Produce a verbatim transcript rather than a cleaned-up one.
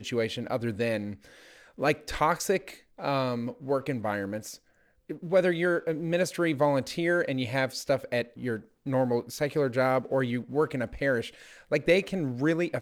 situation other than like toxic um, work environments. Whether you're a ministry volunteer and you have stuff at your normal secular job or you work in a parish, like they can really